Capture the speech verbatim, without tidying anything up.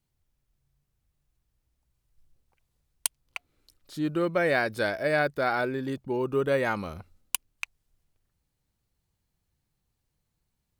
Tsi ɖo be yeadze eya ta alilikpowo ɖo ɖe yame.